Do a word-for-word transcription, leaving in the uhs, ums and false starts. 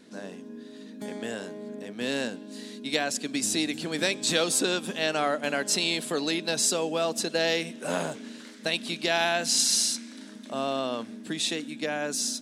name. Amen. Amen. You guys can be seated. Can we thank Joseph and our and our team for leading us so well today? Uh, thank you guys. Um, appreciate you guys.